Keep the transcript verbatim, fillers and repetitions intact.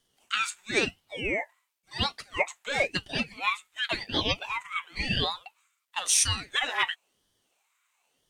As we all not come to bed, the problem was we don't know what happened to me, and so what happened?